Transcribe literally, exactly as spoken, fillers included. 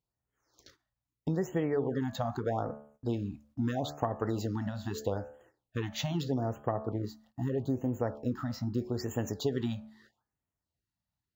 In this video, we're going to talk about the mouse properties in Windows Vista, how to change the mouse properties, and how to do things like increase and decrease the sensitivity